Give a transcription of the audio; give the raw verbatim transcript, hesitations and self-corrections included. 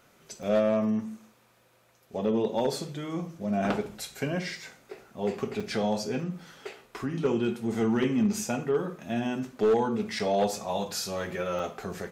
Um, what I will also do when I have it finished, I'll put the jaws in, preload it with a ring in the center and bore the jaws out so I get a perfect